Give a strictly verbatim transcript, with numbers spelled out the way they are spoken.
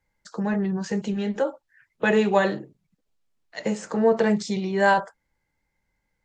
como el mismo sentimiento, pero igual es como tranquilidad.